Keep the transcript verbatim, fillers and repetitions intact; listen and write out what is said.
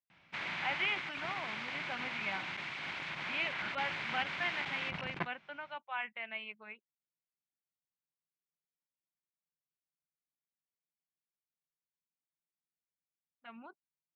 अरे सुनो, मुझे समझ गया। ये बर बर्तन है ना, ये कोई बर्तनों का पार्ट है ना ये कोई? समुद्र?